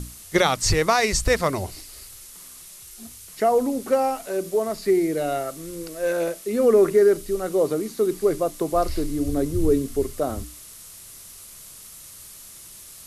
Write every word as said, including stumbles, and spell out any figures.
Grazie, vai Stefano. Ciao Luca, eh, buonasera. Eh, io volevo chiederti una cosa, visto che tu hai fatto parte di una Juve importante,